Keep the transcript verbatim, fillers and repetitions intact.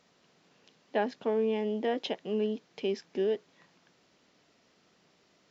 Does Coriander Chutney Taste Good